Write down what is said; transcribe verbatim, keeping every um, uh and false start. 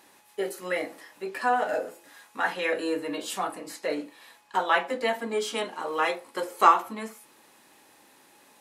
its length because my hair is in its shrunken state. I like the definition. I like the softness